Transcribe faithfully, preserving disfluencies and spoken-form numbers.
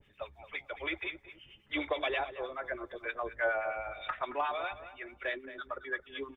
del conflicte polític, i un cop allà s'adona que no tot és el que semblava i emprèn a partir d'aquí un